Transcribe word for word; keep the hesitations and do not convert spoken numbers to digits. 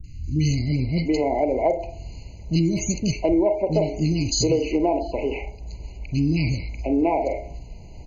بها على العبد بها على العبد أن يوفقه أن يوفقه إلى الإيمان الصحيح النافع النافع